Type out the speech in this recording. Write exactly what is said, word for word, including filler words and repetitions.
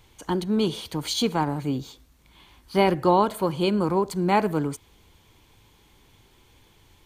and micht of chivalry. Their God for him wrought marvelous.